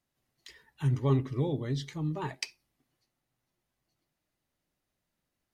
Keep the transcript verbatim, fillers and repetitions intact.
And one can always come back.